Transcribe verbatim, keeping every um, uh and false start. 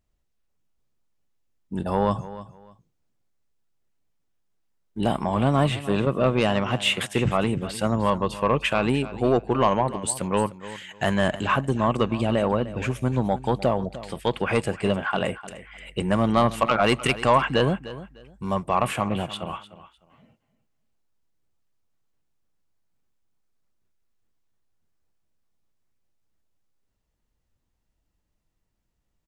اللي هو، لا مولانا عايش في جلباب ابي يعني ما حدش يختلف عليه، بس انا ما بتفرجش عليه هو كله على بعضه باستمرار. انا لحد النهارده بيجي علي اوقات بشوف منه مقاطع ومقتطفات وحتت كده من حلقات، انما ان انا اتفرج عليه تريكه واحده ده ما بعرفش اعملها بصراحه.